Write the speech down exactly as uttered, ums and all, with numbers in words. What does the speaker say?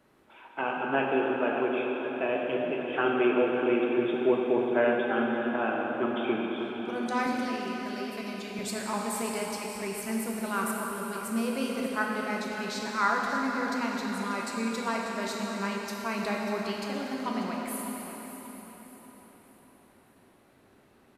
uh, a mechanism by which uh, it, it can be hopefully to support both parents and uh, young students. But undoubtedly, the Leaving and Junior Cert obviously did take precedence over the last couple of weeks. Maybe the Department of Education are turning their attentions now to July provisioning and might find out more detail in the coming weeks.